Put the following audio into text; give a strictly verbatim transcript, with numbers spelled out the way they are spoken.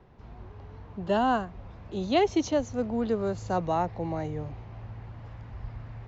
Да, и я сейчас выгуливаю собаку мою.